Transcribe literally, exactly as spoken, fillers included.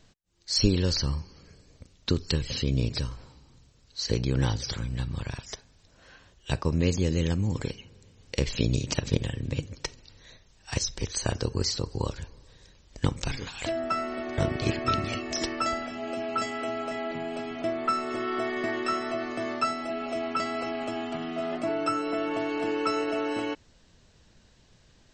Sì, lo so, tutto è finito. Sei di un altro innamorata. La commedia dell'amore è finita finalmente. Hai spezzato questo cuore. Non parlare, non dirmi niente.